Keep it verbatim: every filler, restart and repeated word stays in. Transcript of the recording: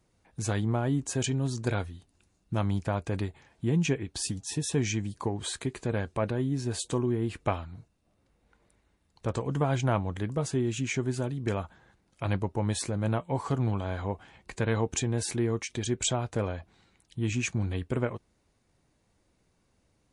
Zajímá jí dceřino zdraví. Namítá tedy, jenže i psíci se živí kousky, které padají ze stolu jejich pánů. Tato odvážná modlitba se Ježíšovi zalíbila, anebo pomysleme na ochrnulého, kterého přinesli jeho čtyři přátelé. Ježíš mu nejprve